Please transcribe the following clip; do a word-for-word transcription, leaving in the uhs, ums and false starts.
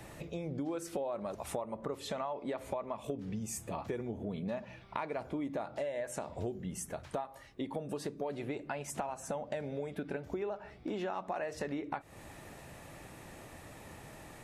em duas formas, a forma profissional e a forma robista, termo ruim, né? A gratuita é essa robista, tá? E como você pode ver, a instalação é muito tranquila e já aparece ali a